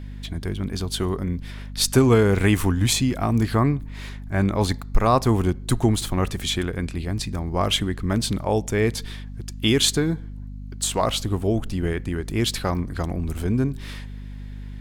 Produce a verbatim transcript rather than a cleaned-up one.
in het Duits ben, is dat zo een stille revolutie aan de gang. En als ik praat over de toekomst van artificiële intelligentie, dan waarschuw ik mensen altijd het eerste, het zwaarste gevolg die wij, die we het eerst gaan, gaan ondervinden,